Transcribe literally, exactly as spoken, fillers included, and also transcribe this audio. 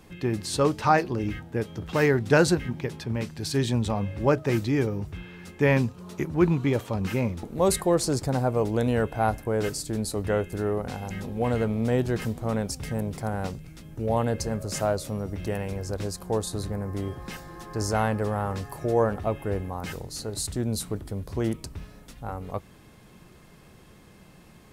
did so tightly that the player doesn't get to make decisions on what they do, then it wouldn't be a fun game. Most courses kind of have a linear pathway that students will go through, and one of the major components Ken kind of wanted to emphasize from the beginning is that his course was going to be designed around core and upgrade modules. So students would complete um, a